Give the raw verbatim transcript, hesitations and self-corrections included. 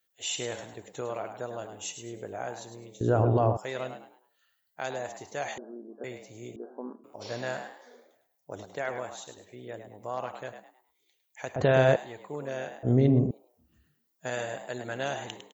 الشيخ الدكتور عبد الله بن شبيب العازمي جزاه الله خيرا على افتتاح بيته لكم ولنا وللدعوة السلفية المباركة، حتى يكون من المناهل